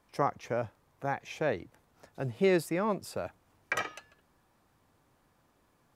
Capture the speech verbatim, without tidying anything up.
structure that shape? And here's the answer.